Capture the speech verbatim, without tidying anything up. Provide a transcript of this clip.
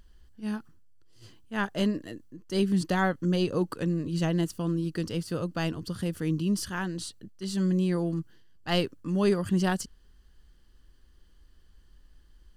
Ja. Ja, en tevens daarmee ook een... Je zei net van, je kunt eventueel ook bij een opdrachtgever in dienst gaan. Dus het is een manier om bij mooie organisaties...